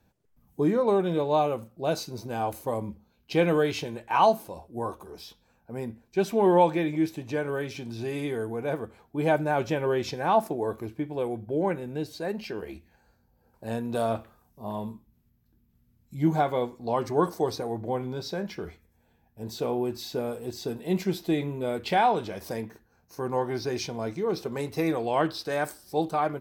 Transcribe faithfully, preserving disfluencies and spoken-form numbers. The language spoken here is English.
Well, you're learning a lot of lessons now from Generation Alpha workers. I mean, just when we're all getting used to Generation Z or whatever, we have now Generation Alpha workers, people that were born in this century. And uh, um, you have a large workforce that were born in this century. And so it's uh, it's an interesting uh, challenge, I think, for an organization like yours to maintain a large staff, full-time